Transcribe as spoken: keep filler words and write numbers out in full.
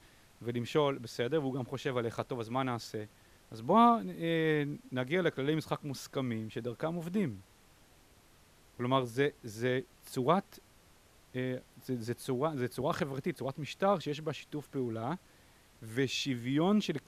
ולמשול, בסדר, והוא גם חושב עליך, טוב, אז מה נעשה? אז בואו אה, נגיע לכללי משחק מוסכמים שדרכם עובדים. כלומר, זה, זה צורת, אה, זה, זה צורה, זה צורה חברתית, צורת משטר שיש בה שיתוף פעולה ושוויון של